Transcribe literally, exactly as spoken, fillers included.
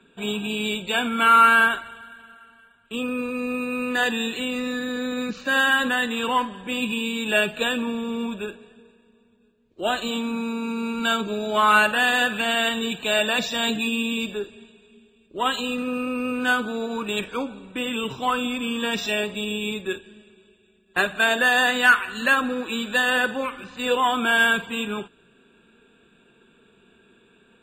به جمعا إن الإنسان لربه لكنود وإنه على ذلك لشهيد وإنه لحب الخير لشديد أفلا يعلم إذا بعثر ما في القبور